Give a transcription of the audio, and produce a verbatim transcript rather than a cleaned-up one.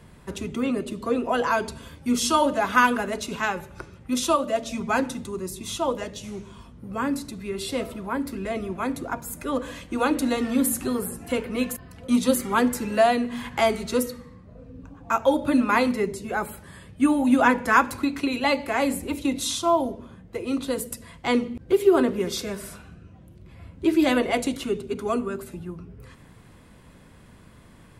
that you're doing it, you're going all out, you show the hunger that you have, you show that you want to do this, you show that you want to be a chef, you want to learn, you want to upskill, you want to learn new skills, techniques, you just want to learn, and you just are open-minded, you have you you adapt quickly. Like, guys, if you show the interest, and if you want to be a chef, if you have an attitude, it won't work for you.